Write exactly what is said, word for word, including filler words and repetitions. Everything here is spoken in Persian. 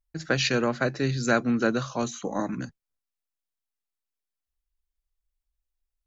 و شرافتش زبون زده خاص و عامه.